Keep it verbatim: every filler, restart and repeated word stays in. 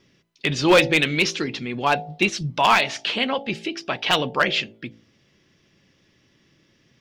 It has always been a mystery to me why this bias cannot be fixed by calibration.